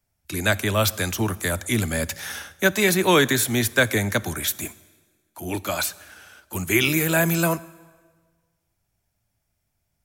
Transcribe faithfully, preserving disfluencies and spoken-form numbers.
Li näki lasten surkeat ilmeet ja tiesi oitis, mistä kenkä puristi. Kuulkaas, kun villieläimillä on...